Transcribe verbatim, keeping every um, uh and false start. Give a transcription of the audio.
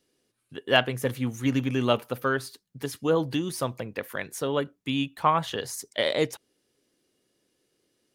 That being said, if you really, really loved the first, this will do something different. So, like, be cautious. I it's